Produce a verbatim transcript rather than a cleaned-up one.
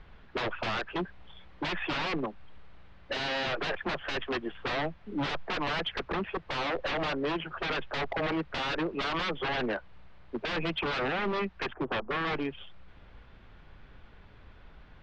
no F A C. Nesse ano, é a décima sétima edição, e a temática principal é o manejo florestal comunitário na Amazônia. Então a gente reúne pesquisadores,